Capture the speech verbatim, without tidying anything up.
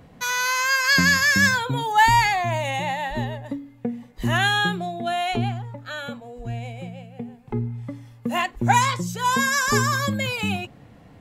I'm aware, I'm aware, I'm aware that pressure